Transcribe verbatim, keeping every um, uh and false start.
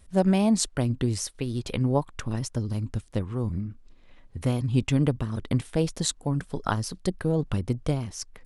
The man sprang to his feet and walked twice the length of the room. Then he turned about and faced the scornful eyes of the girl by the desk.